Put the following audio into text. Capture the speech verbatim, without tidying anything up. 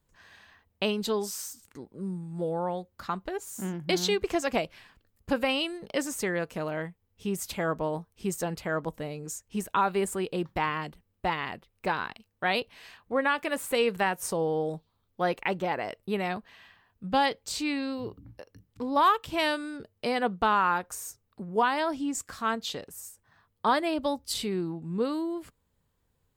Angel's moral compass mm-hmm. issue. Because, okay, Pavane is a serial killer. He's terrible. He's done terrible things. He's obviously a bad, bad guy, right? We're not going to save that soul. Like, I get it, you know? But to lock him in a box while he's conscious, unable to move,